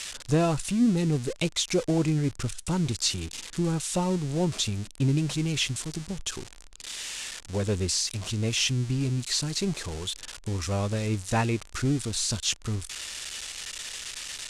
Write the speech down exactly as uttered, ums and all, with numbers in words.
There are few men of extraordinary profundity who are found wanting in an inclination for the bottle. Whether this inclination be an exciting cause, or rather a valid proof of such proof,